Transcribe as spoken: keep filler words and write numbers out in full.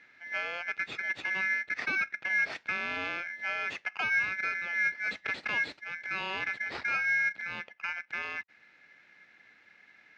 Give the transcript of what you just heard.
пространство, пространство.